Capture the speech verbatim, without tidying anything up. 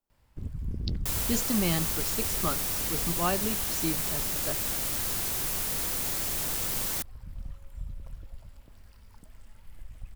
His demand for six months was widely perceived as excessive.